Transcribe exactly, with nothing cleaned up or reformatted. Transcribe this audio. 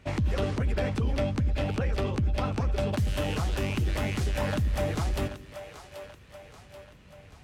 Yeah, bring it back to me. The players will, my workers will.